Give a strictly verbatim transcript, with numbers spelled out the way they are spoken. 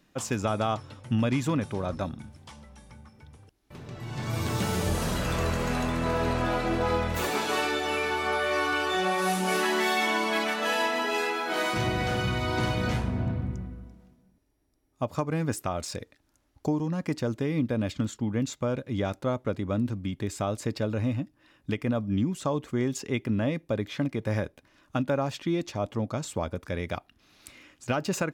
से ज्यादा मरीजों ने तोड़ा दम। अब खबरें विस्तार से। कोरोना के चलते इंटरनेशनल स्टूडेंट्स पर यात्रा प्रतिबंध बीते साल से चल रहे हैं, लेकिन अब न्यू साउथ वेल्स एक नए परीक्षण के तहत अंतर्राष्ट्रीय छात्रों का स्वागत करेगा। राज्य सरकार